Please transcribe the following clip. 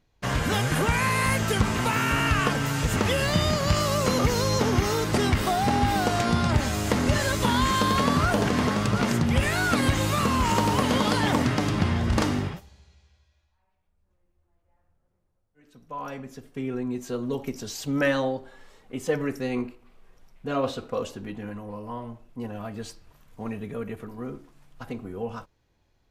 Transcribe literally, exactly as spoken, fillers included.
It's a vibe, it's a feeling, it's a look, it's a smell, it's everything that I was supposed to be doing all along. You know, I just wanted to go a different route. I think we all have.